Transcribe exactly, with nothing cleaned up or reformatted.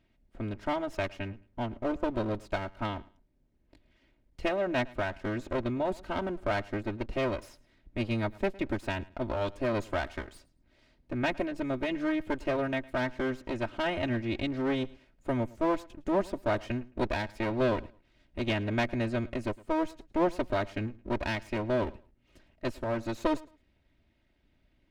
from the trauma section on orthobullets dot com. Talar neck fractures are the most common fractures of the talus, making up fifty percent of all talus fractures. The mechanism of injury for talar neck fractures is a high-energy injury from a forced dorsiflexion with axial load. Again, the mechanism is a forced dorsiflexion with axial load. As far as, associ-